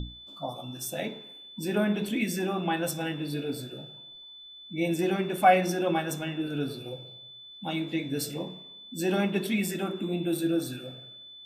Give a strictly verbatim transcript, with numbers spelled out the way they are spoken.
call on this side. zero into three is zero, minus one into zero is zero. Again zero into five is zero, minus one into zero is zero. Now you take this row. zero into three is zero, two into zero is zero.